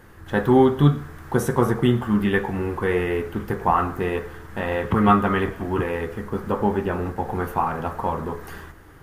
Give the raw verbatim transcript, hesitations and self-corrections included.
Cioè tu, tu queste cose qui includile comunque tutte quante, eh, poi mandamele pure, che co- dopo vediamo un po' come fare, d'accordo?